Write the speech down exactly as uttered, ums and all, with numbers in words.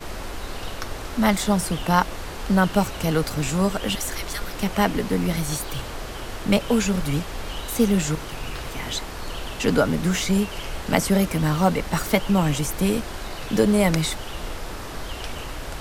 Malchance ou pas, n'importe quel autre jour, je serais bien incapable de lui résister. Mais aujourd'hui, c'est le jour du mariage. Je dois me doucher, m'assurer que ma robe est parfaitement ajustée, donner à mes cheveux